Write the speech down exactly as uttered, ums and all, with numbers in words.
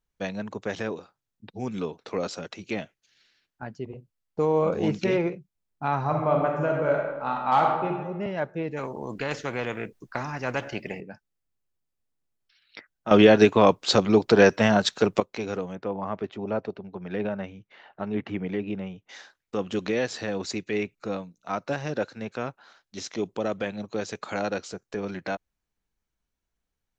बैंगन को पहले भून लो थोड़ा सा, ठीक है। हाँ जी भी। तो भून इसे के आ, हम मतलब आ, आग पे भूने या फिर वो गैस वगैरह पे, कहाँ ज्यादा ठीक रहेगा? अब यार देखो, अब सब लोग तो रहते हैं आजकल पक्के घरों में, तो वहां पे चूल्हा तो तुमको मिलेगा नहीं, अंगीठी मिलेगी नहीं। तो अब जो गैस है उसी पे एक अ, आता है रखने का, जिसके ऊपर आप बैंगन को ऐसे खड़ा रख सकते हो, लिटा